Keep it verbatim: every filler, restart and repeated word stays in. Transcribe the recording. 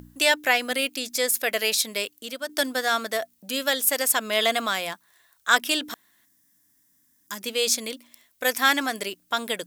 India primary teachers ഫെഡറേഷന്റെ ഇരുപത്തൊൻപതാമത് ദ്വിവത്സര സമ്മേളനമായ അഖിൽ ഭാരത് അധിവേശനിൽ പ്രധാനമന്ത്രി പങ്കെടുക്കും.